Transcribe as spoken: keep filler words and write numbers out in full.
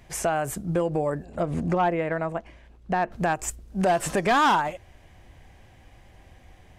size billboard of Gladiator, and I was like, that that's that's the guy.